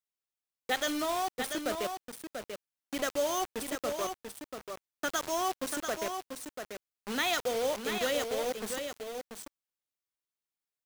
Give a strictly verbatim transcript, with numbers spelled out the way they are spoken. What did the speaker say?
gaɗanno ko sifa debbo ɗiɗaɓo ko sifa gorko tataɓo ko sifa debbo nayaɓo e joyaɓo ko